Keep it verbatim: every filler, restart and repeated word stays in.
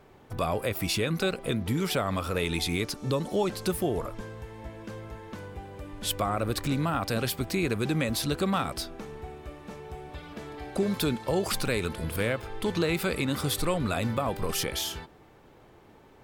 Bouw efficiënter en duurzamer gerealiseerd dan ooit tevoren. Sparen we het klimaat en respecteren we de menselijke maat. Komt een oogstrelend ontwerp tot leven in een gestroomlijnd bouwproces.